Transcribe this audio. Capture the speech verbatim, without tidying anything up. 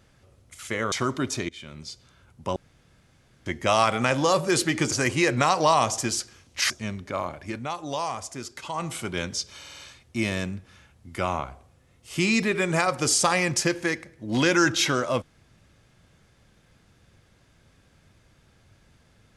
fair interpretations to God. And I love this because he had not lost his trust in God. He had not lost his confidence in God. He didn't have the scientific literature of